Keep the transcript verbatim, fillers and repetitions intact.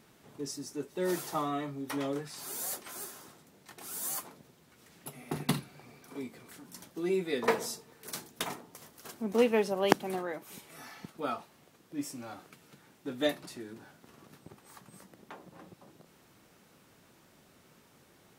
This is the third time we've noticed. And we believe it is. We believe there's a leak in the roof. Well, at least in the, the vent tube.